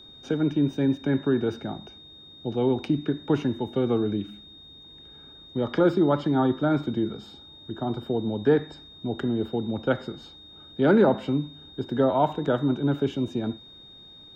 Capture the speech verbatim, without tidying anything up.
seventeen cents temporary discount, although we'll keep pushing for further relief. We are closely watching how he plans to do this. We can't afford more debt, nor can we afford more taxes. The only option is to go after government inefficiency and